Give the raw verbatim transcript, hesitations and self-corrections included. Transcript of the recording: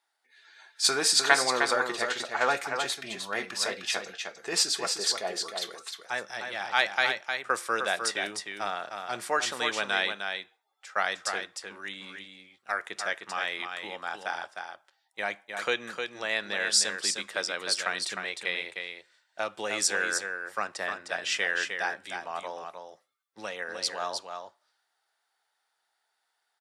So this is so kind this of one of those architectures. I like them I like just being just right beside each other. each other. This is what this, this, guy, this works guy works with. I, I, yeah, I, I, I prefer, prefer that too. That too. Uh, uh, unfortunately, unfortunately, when I, when I tried, tried to, to re-architect my, my Pool Math app, app you know, I you know, couldn't, couldn't land there land simply there because, because I was trying, was trying to make a, a, a Blazor, Blazor front end front that shared that, shared that view model, model layer, layer as well. As well.